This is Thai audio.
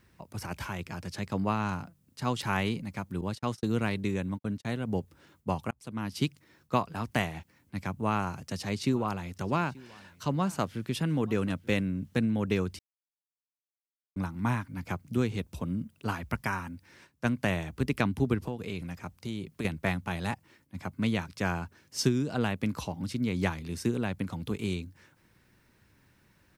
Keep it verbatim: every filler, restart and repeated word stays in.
ภาษาไทยก็อาจจะใช้คำว่าเช่าใช้นะครับหรือว่าเช่าซื้อรายเดือนบางคนใช้ระบบบอกรับสมาชิกก็แล้วแต่นะครับว่าจะใช้ชื่อว่าอะไรแต่ว่าคำว่า subscription model เนี่ยเป็นเป็นโมเดลที่หลังมากนะครับด้วยเหตุผลหลายประการตั้งแต่พฤติกรรมผู้บริโภคเองนะครับที่เปลี่ยนแปลงไปแล้วนะครับไม่อยากจะซื้ออะไรเป็นของชิ้นใหญ่ๆหรือซื้ออะไรเป็นของตัวเอง